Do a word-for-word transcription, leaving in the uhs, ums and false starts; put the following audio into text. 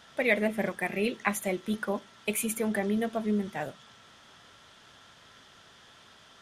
Superior del ferrocarril, hasta el pico, existe un camino pavimentado.